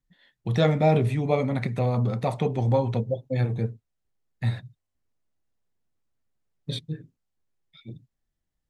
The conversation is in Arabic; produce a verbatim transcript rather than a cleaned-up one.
وتعمل بقى ريفيو بقى بما انك انت بتعرف تطبخ بقى وطباخ ماهر وكده.